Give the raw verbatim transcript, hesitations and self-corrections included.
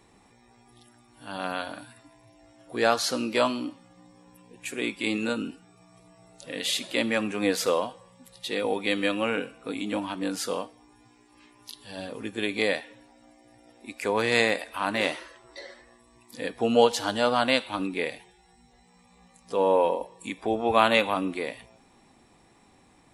구약 성경 출애굽기에 있는 십계명 중에서 제오 계명을 인용하면서 우리들에게 이 교회 안에 부모 자녀 간의 관계, 또 이 부부 간의 관계,